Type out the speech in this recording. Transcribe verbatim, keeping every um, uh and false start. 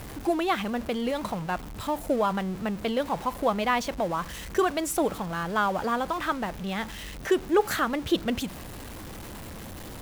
กูไม่อยากให้มันเป็นเรื่องของแบบพ่อครัวมันมันเป็นเรื่องของพ่อครัวไม่ได้ใช่ป่าววะคือมันเป็นสูตรของร้านเราอะร้านเราต้องทำแบบนี้คือลูกค้ามันผิดมันผิด